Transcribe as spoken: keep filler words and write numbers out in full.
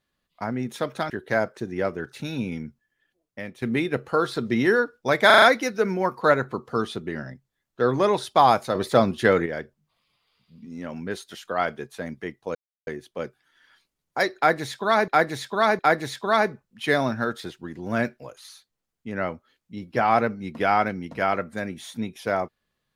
I mean, sometimes you're capped to the other team. And to me, to persevere, like I, I give them more credit for persevering. There are little spots. I was telling Jody, I, you know, misdescribed it, saying big plays, but I, I described, I described, I described Jalen Hurts as relentless. You know, you got him, you got him, you got him. Then he sneaks out,